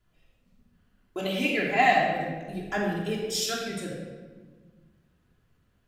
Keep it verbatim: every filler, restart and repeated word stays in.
When it hit your head, you, I mean, it shook you to the